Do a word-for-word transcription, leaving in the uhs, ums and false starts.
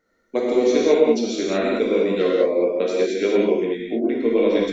L'actuació del concessionari té de millorar l'apreciació del domini públic o de les